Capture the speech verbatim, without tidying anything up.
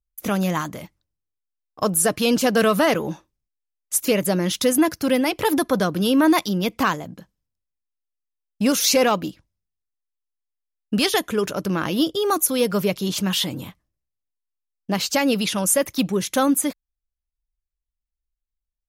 stronie Lady. Od zapięcia do roweru, stwierdza mężczyzna, który najprawdopodobniej ma na imię Taleb. Już się robi. Bierze klucz od Mai i mocuje go w jakiejś maszynie. Na ścianie wiszą setki błyszczących